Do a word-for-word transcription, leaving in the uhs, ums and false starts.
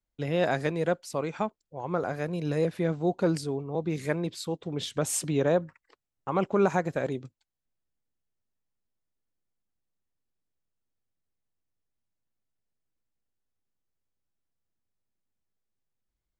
اللي هي اغاني راب صريحه، وعمل اغاني اللي هي فيها فوكالز وان هو بيغني بصوته مش بس بيراب. عمل كل حاجه تقريبا.